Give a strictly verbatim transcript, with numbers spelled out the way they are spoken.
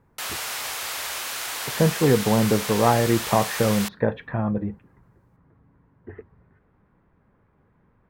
Essentially a blend of variety, talk show and sketch comedy.